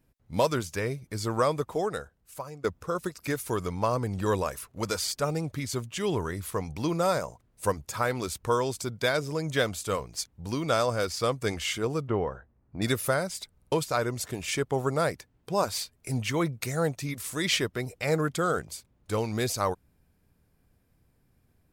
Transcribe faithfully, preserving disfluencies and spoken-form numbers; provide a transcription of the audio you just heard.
Mother's Day is around the corner. Find the perfect gift for the mom in your life with a stunning piece of jewelry from Blue Nile. From timeless pearls to dazzling gemstones, Blue Nile has something she'll adore. Need it fast? Most items can ship overnight. Plus, enjoy guaranteed free shipping and returns. Don't miss our